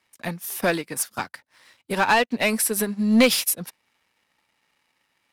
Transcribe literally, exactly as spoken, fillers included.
Ein völliges Wrack. Ihre alten Ängste sind nichts im